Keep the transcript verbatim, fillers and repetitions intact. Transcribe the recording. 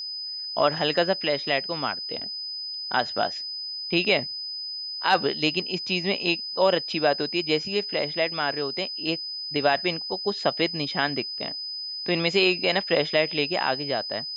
और हल्का सा फ्लैश लाइट को मारते हैं आसपास। ठीक है। अब लेकिन इस चीज में एक और अच्छी बात होती है, जैसे ये फ्लैश लाइट मार रहे होते हैं एक दीवार पे इनको कुछ सफेद निशान दिखते हैं, तो इनमें से एक है ना फ्लैश लाइट लेके आगे जाता है